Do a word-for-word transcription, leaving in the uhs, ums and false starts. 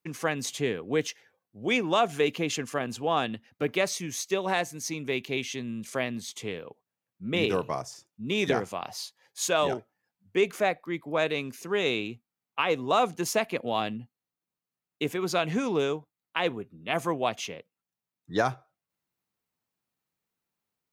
Friends two, which we loved Vacation Friends one, but guess who still hasn't seen Vacation Friends two? Me. Neither of us. Neither yeah. of us. So yeah. Big Fat Greek Wedding three, I loved the second one. If it was on Hulu, I would never watch it. Yeah.